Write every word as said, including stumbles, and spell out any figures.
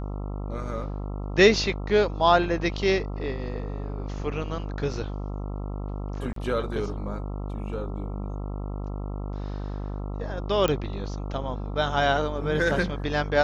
Aha. D şıkkı mahalledeki e, fırının kızı. Tüccar diyorum ben. Tüccar diyorum ben. Yani doğru biliyorsun, tamam mı? Ben hayatımda böyle saçma bilen bir